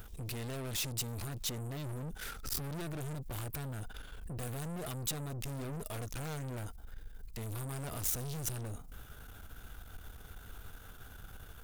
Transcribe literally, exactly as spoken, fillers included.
गेल्या वर्षी जेव्हा चेन्नईहून सूर्यग्रहण पाहताना ढगांनी आमच्यामध्ये येऊन अडथळा आणला तेव्हा मला असह्य झालं.